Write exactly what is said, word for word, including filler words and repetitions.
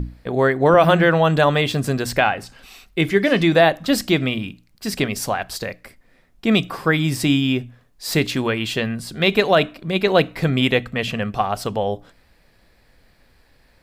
We're we're one hundred one Dalmatians in disguise. If you're gonna do that, just give me just give me slapstick. Give me crazy situations. Make it like make it like comedic Mission Impossible.